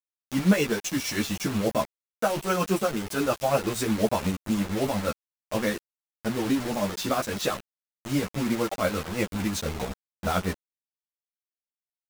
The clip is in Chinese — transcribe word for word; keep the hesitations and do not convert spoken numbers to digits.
一昧的去学习去模仿，到最后就算你真的花了很多时间模仿，你你模仿的 OK 很努力模仿的七八成像，你也不一定会快乐，你也不一定成功。大家可以